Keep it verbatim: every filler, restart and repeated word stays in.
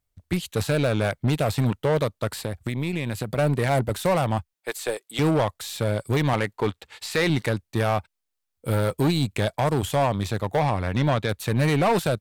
pihta sellele, mida sinult oodatakse või milline see brändi hääl peaks olema, et see jõuaks võimalikult selgelt ja õige arusaamisega kohale. Niimoodi, et see neli lauset